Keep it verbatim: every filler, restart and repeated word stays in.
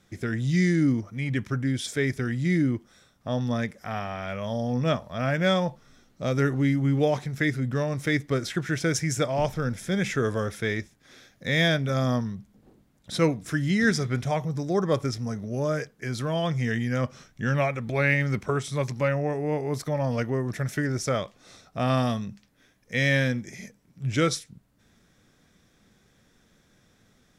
or you need to produce faith or you. I'm like, I don't know. And I know uh, there, we, we walk in faith, we grow in faith, but Scripture says he's the author and finisher of our faith. And um, so for years I've been talking with the Lord about this. I'm like, what is wrong here? You know, you're not to blame. The person's not to blame. What, what, what's going on? Like, we're, we're trying to figure this out. Um, and just